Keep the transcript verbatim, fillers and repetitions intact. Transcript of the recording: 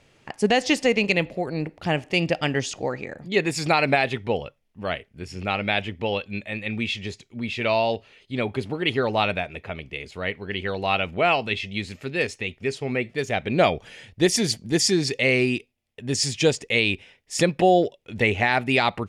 So that's just, I think, an important kind of thing to underscore here. Yeah, this is not a magic bullet. Right. This is not a magic bullet. And, and, and we should just, we should all, you know, because we're going to hear a lot of that in the coming days, right? We're going to hear a lot of, well, they should use it for this. They, this will make this happen. No, this is, this is a, this is just a simple, they have the oppor-